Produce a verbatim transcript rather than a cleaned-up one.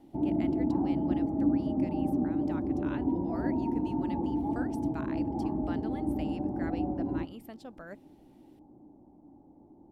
Get entered to win one of three goodies from DockATot, or you can be one of the first five to bundle and save, grabbing the My Essential Birth